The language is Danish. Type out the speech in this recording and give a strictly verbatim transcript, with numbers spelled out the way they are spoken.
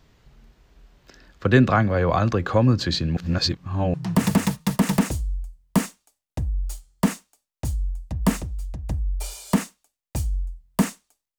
For den dreng var jo aldrig kommet til sin mor.